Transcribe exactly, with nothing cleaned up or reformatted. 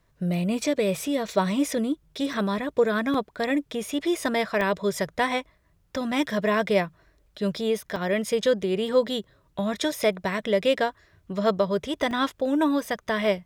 मैंने जब ऐसी अफवाहें सुनीं कि हमारा पुराना उपकरण किसी भी समय खराब हो सकता है, तो मैं घबरा गया, क्योंकि इस कारण से जो देरी होगी और जो सेटबैक लगेगा, वह बहुत ही तनावपूर्ण हो सकता है।